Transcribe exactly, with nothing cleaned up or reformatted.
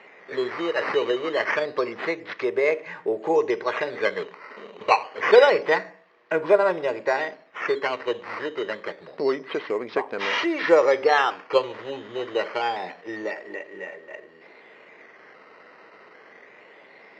plaisir à surveiller la scène politique du Québec au cours des prochaines années. Bon, cela étant, un gouvernement minoritaire, c'est entre dix-huit et vingt-quatre mois. Oui, c'est ça, exactement. Bon, si je regarde, comme vous venez de le faire, la, la, la, la,